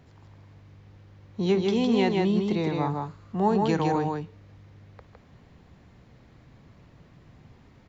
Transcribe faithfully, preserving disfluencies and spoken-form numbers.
евгения дмитриева мой герой